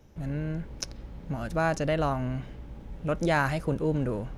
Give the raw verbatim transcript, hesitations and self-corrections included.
งั้นหมอว่าจะได้ลองลดยาให้คุณอุ้มดู